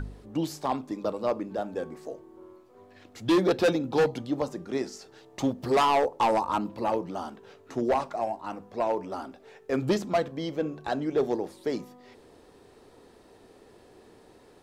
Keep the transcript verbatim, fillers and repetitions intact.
do something that has never been done there before. Today we are telling God to give us the grace to plow our unplowed land, to work our unplowed land. And this might be even a new level of faith.